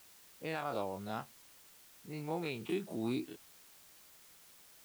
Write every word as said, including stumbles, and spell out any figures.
E la Madonna, nel momento in cui